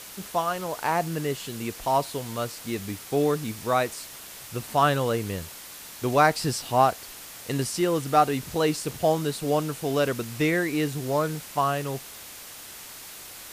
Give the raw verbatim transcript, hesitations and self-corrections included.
The final admonition the apostle must give before he writes the final amen. The wax is hot, and the seal is about to be placed upon this wonderful letter, but there is one final